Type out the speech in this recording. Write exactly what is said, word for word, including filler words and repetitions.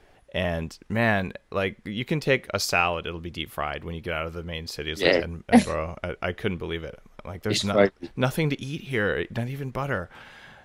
And man, like you can take a salad, it'll be deep fried when you get out of the main city. It's yeah. like Edinburgh. I, I couldn't believe it. Like there's no, nothing to eat here, not even butter.